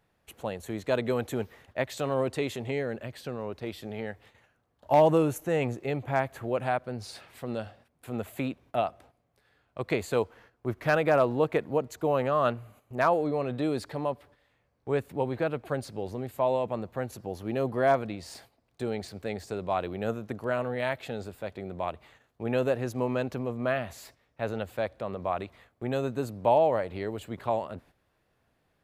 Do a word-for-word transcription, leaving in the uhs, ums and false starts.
plane. So he's got to go into an external rotation here, an external rotation here. All those things impact what happens from the, from the feet up. Okay, so we've kind of got to look at what's going on. Now what we want to do is come up with, well, we've got the principles. Let me follow up on the principles. We know gravity's doing some things to the body. We know that the ground reaction is affecting the body. We know that his momentum of mass has an effect on the body. We know that this ball right here, which we call a